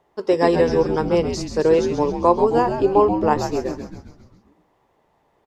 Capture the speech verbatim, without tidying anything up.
No té gaires ornaments però és molt còmoda i molt plàcida.